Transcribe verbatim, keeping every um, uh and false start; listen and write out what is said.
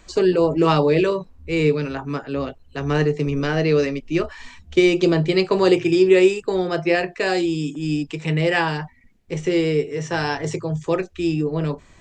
son lo- los abuelos, eh, bueno, las, ma- lo- las madres de mi madre o de mi tío, que, que mantienen como el equilibrio ahí como matriarca y, y que genera ese, esa, ese confort que, bueno,